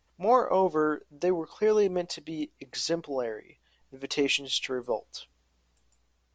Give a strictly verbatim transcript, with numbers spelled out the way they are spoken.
Moreover, they were clearly meant to be exemplary invitations to revolt.